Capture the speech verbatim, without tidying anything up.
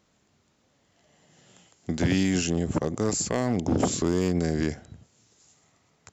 движнев о гасан гусейнове